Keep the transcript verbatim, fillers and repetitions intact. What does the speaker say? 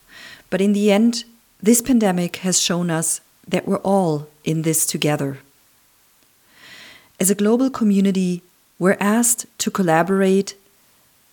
But in the end, this pandemic has shown us that we're all in this together. As a global community, we're asked to collaborate,